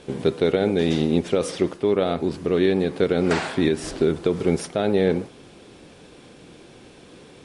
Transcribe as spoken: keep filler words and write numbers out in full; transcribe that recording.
Te tereny i infrastruktura, uzbrojenie terenów jest w dobrym stanie.